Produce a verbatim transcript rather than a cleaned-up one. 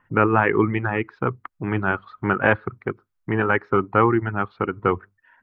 ده اللي هيقول مين هيكسب ومين هيخسر من الآخر كده. مين اللي هيكسب الدوري، مين هيخسر الدوري.